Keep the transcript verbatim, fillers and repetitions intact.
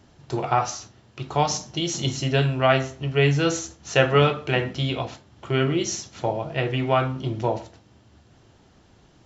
to us, because this incident rise, raises several plenty of queries for everyone involved.